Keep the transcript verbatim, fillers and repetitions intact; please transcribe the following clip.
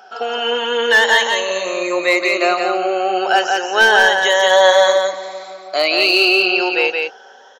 أن يبدله أزواجا أن يبدله